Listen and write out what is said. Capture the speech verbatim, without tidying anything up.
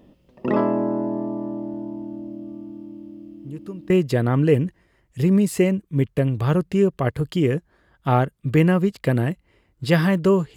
ᱧᱩᱛᱩᱢ ᱛᱮᱭ ᱡᱟᱱᱟᱢ ᱞᱮᱱ ᱨᱤᱢᱤ ᱥᱮᱱ ᱢᱤᱫᱴᱟᱝ ᱵᱷᱟᱨᱚᱛᱤᱭᱚ ᱯᱟᱴᱷᱚᱠᱤᱭᱟᱹ ᱟᱨ ᱵᱮᱱᱟᱣᱤᱡ ᱠᱟᱱᱟᱭ ᱡᱟᱦᱟᱸᱭ ᱫᱚ